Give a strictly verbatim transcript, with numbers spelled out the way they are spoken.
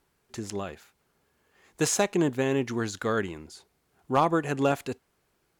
his life. The second advantage were his guardians. Robert had left a